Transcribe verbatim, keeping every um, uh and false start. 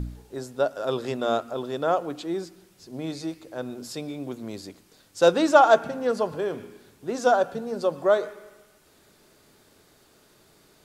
is the al-ghina, al-ghina, which is music and singing with music. So these are opinions of whom? These are opinions of great